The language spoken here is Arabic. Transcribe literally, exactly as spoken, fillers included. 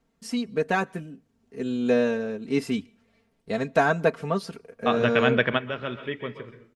سي بتاعت الاي سي. يعني انت عندك في مصر اه ده كمان، ده آه، كمان دخل فريكونسي.